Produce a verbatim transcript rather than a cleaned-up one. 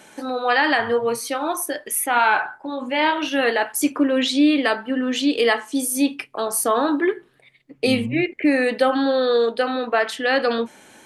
À ce moment-là, la neuroscience, ça converge la psychologie, la biologie et la physique ensemble. Et Mhm. vu que dans mon, dans mon bachelor, dans mon